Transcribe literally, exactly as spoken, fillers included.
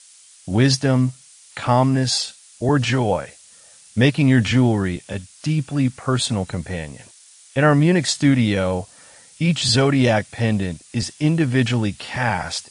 wisdom, calmness, or joy, making your jewelry a deeply personal companion. In our Munich studio, each zodiac pendant is individually cast